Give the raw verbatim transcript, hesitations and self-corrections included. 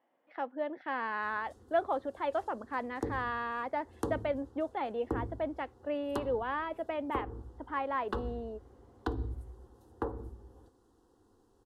ค่ะเพื่อนค่ะเรื่องของชุดไทยก็สำคัญนะคะจะจะเป็นยุคไหนดีคะจะเป็นจักรีหรือว่าจะเป็นแบบสะพายไหล่ดี